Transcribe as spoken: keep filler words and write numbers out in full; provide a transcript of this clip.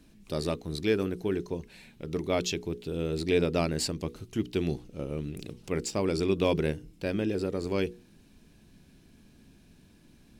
ta zakon izgledal nekoliko drugače, kot izgleda danes, ampak kljub temu predstavlja zelo dobre temelje za razvoj.